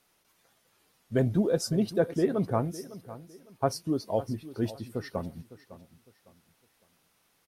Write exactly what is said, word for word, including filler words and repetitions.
Wenn du es nicht erklären kannst, hast du es auch nicht richtig verstanden.